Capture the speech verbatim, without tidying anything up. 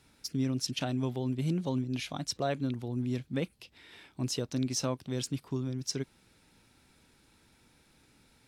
Müssen wir uns entscheiden, wo wollen wir hin? Wollen wir in der Schweiz bleiben oder wollen wir weg? Und sie hat dann gesagt, wäre es nicht cool, wenn wir zurück.